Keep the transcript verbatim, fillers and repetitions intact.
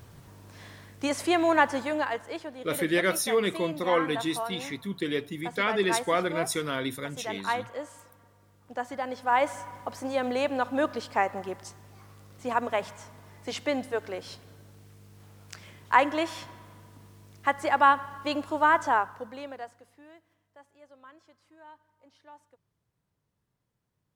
La federazione controlla e gestisce tutte le attività delle squadre nazionali francesi. Dass sie dann nicht weiß, ob es in ihrem Leben noch Möglichkeiten gibt. Sie haben recht, sie spinnt wirklich. Eigentlich hat sie aber wegen privater Probleme das Gefühl, dass ihr so manche Tür ins Schloss